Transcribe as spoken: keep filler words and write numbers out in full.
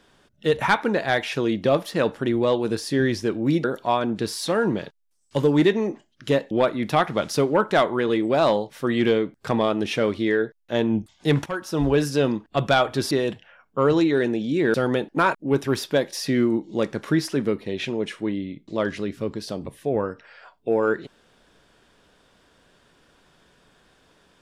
It happened to actually dovetail pretty well with a series that we did on discernment, although we didn't get what you talked about. So it worked out really well for you to come on the show here and impart some wisdom about discernment earlier in the year, discernment, not with respect to like the priestly vocation, which we largely focused on before, or